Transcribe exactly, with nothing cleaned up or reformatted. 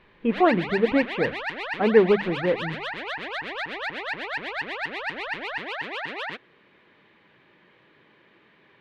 He pointed to the picture, under which was written,